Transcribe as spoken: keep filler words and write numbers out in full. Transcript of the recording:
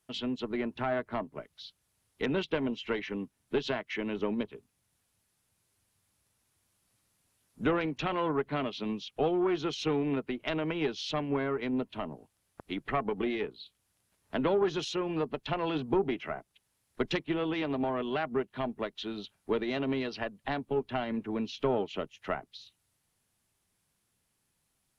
of the entire complex. In this demonstration, this action is omitted. During tunnel reconnaissance, always assume that the enemy is somewhere in the tunnel. He probably is. And always assume that the tunnel is booby-trapped, particularly in the more elaborate complexes where the enemy has had ample time to install such traps.